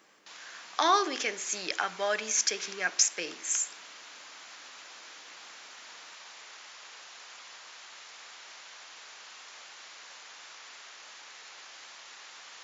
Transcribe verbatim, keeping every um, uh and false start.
All we can see are bodies taking up space.